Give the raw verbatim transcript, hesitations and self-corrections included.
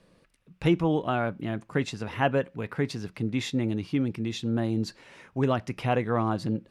People are, you know, creatures of habit. We're creatures of conditioning, and the human condition means we like to categorize and